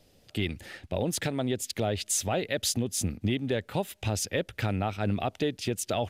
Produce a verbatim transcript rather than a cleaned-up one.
gehen. Bei uns kann man jetzt gleich zwei Apps nutzen. Neben der Kofpass-App kann nach einem Update jetzt auch